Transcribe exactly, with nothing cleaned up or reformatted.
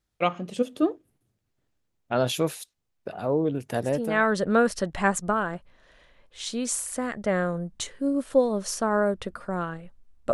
راح انت شفته؟ انا شفت اول Sixteen ثلاثة. hours at most had passed by. She sat down, too full of sorrow to cry.